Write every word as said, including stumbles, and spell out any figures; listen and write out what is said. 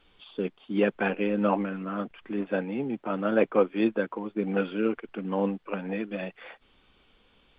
ce qui apparaît normalement toutes les années, mais pendant la COVID, à cause des mesures que tout le monde prenait, bien,